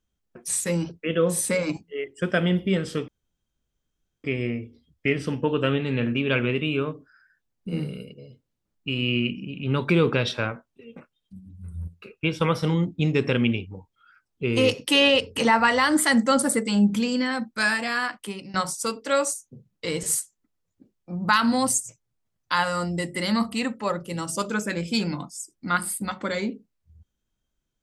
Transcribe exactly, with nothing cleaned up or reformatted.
sí, Pero sí, eh, yo también pienso que, pienso un poco también en el libre albedrío, mm, eh, y, y no creo que haya, que pienso más en un indeterminismo. Eh, Eh, que, que la balanza entonces se te inclina para que nosotros es, vamos a donde tenemos que ir porque nosotros elegimos. Más, más por ahí.